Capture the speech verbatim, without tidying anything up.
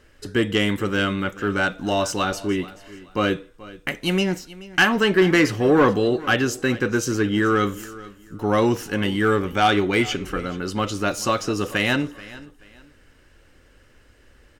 It's a big game for them after that loss last week. But, I mean, it's, I don't think Green Bay's horrible. I just think that this is a year of growth and a year of evaluation for them. As much as that sucks as a fan,